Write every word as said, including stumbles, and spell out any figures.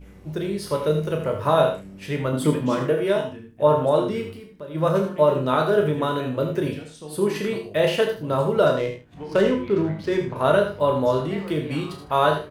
मंत्री स्वतंत्र प्रभार श्री मनसुख मांडविया और मालदीव की परिवहन और नागर विमानन मंत्री सुश्री ऐशत नाहुला ने संयुक्त रूप से भारत और मालदीव के बीच आज